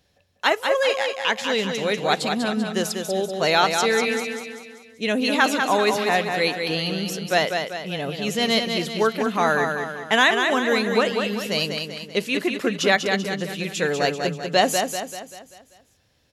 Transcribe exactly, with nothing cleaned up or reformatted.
I've really I, I actually, actually enjoyed watching, watching him this, this whole playoff, playoff series. series. You know, he, you know, hasn't, he hasn't always, always had, had great, great games, games but, but, you know, you know he's, he's in it, he's, he's working, working hard. hard. And I'm, and I'm wondering, wondering what you think, think if you could project, project into the future, like, like the best, best